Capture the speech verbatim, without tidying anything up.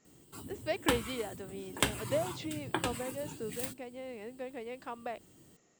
That's very crazy lah to me. A day trip from Vegas to Grand Canyon and then Grand Canyon come back.